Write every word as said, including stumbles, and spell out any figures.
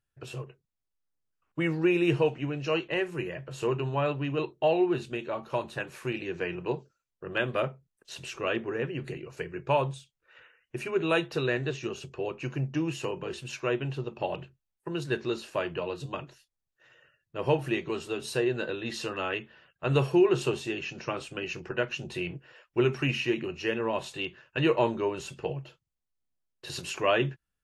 episode. We really hope you enjoy every episode, and while we will always make our content freely available, remember, subscribe wherever you get your favourite pods. If you would like to lend us your support, you can do so by subscribing to the pod from as little as five dollars a month. Now, hopefully it goes without saying that Elisa and I and the whole Association Transformation production team will appreciate your generosity and your ongoing support. To subscribe,